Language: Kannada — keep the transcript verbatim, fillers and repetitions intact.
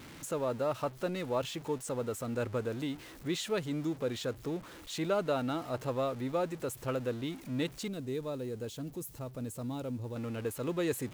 ಸವಾದ ಹತ್ತನೇ ವಾರ್ಷಿಕೋತ್ಸವದ ಸಂದರ್ಭದಲ್ಲಿ ವಿಶ್ವ ಹಿಂದೂ ಪರಿಷತ್ತು ಶಿಲಾದಾನ ಅಥವಾ ವಿವಾದಿತ ಸ್ಥಳದಲ್ಲಿ ನೆಚ್ಚಿನ ದೇವಾಲಯದ ಶಂಕುಸ್ಥಾಪನೆ ಸಮಾರಂಭವನ್ನು ನಡೆಸಲು ಬಯಸಿತು.